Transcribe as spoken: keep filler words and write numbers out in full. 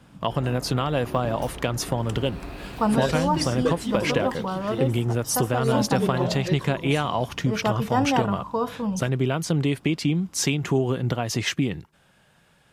Auch in der Nationalelf war er oft ganz vorne drin. Vorteil, seine Kopfballstärke. Im Gegensatz zu Werner ist der feine Techniker eher auch Typ Strafraumstürmer. Seine Bilanz im D F B-Team: zehn Tore in dreißig Spielen.